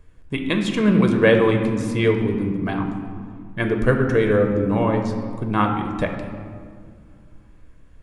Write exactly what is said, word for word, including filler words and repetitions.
The instrument was readily concealed within the mouth, and the perpetrator of the noise could not be detected.